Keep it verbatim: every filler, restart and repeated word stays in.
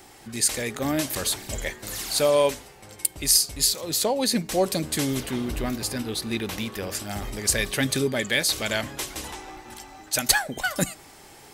this guy going first. Okay, so it's, it's, it's always important to, to, to understand those little details. Uh, like I said, trying to do my best, but um, sometimes